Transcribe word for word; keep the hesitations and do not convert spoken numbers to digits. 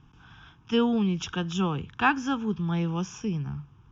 ты умничка джой как зовут моего сына